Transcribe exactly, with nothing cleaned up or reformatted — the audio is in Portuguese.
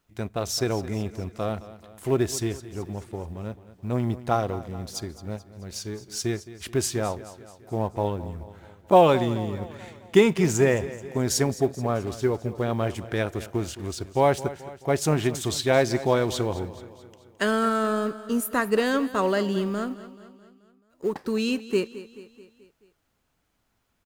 tentar ser alguém, tentar florescer de alguma forma, né? Não imitar alguém, ser, né? Mas ser, ser especial, como a Paula Lima. Paula Lima, quem quiser conhecer um pouco mais você ou acompanhar mais de perto as coisas que você posta, quais são as redes sociais e qual é o seu arroba? Uh, Instagram, Paula Lima. O Twitter...